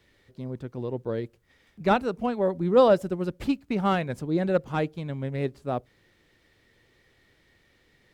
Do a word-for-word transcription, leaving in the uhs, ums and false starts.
And we took a little break. Got to the point where we realized that there was a peak behind it, so we ended up hiking and we made it to the top.